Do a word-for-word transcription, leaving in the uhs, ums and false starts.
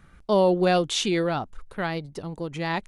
"Oh, well, cheer up," cried Uncle Jack.